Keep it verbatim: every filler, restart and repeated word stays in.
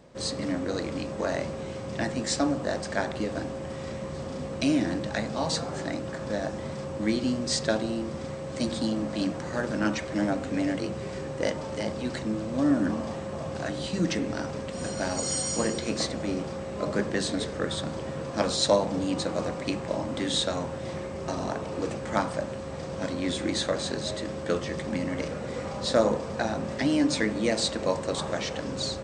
in a really unique way. And I think some of that's God-given. And I also think that reading, studying, thinking, being part of an entrepreneurial community, that, that you can learn a huge amount about what it takes to be a good business person, how to solve needs of other people and do so uh, with a profit, how to use resources to build your community. So um, I answer yes to both those questions.